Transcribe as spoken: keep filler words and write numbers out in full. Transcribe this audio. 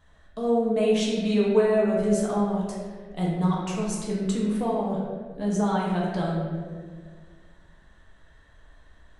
Oh, may she be aware of his art, and not trust him too far, as I have done.